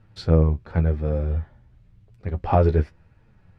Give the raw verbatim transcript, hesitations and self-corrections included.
So kind of a like a positive